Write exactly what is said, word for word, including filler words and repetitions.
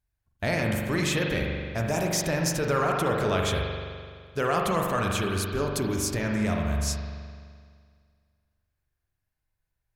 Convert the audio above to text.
And free shipping, and that extends to their outdoor collection. Their outdoor furniture is built to withstand the elements.